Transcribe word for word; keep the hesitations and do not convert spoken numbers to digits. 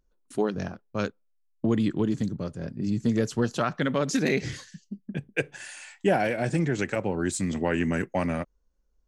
for that. But what do you what do you think about that? Do you think that's worth talking about today? Yeah, I, I think there's a couple of reasons why you might want to